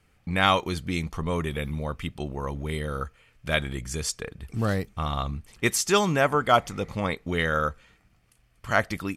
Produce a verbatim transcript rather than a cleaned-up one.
now it was being promoted and more people were aware that it existed. Right. Um, it still never got to the point where practically